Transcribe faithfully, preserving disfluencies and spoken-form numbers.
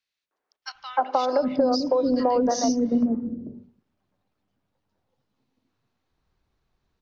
A pound of sugar costs more than eggs.